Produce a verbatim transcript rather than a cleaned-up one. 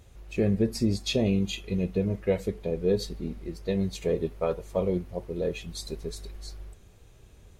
Janvitzi's change in a demographic diversity is demonstrated by the following population statistics.